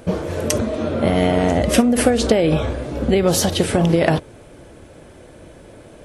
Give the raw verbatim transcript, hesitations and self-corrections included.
Uh, from the first day, they were such a friendly atmosphere.